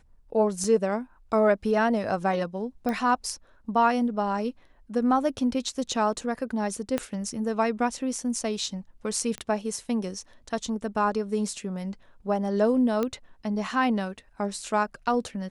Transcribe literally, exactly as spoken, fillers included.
or zither, or a piano available, perhaps, by and by, the mother can teach the child to recognize the difference in the vibratory sensation perceived by his fingers touching the body of the instrument when a low note and a high note are struck alternately.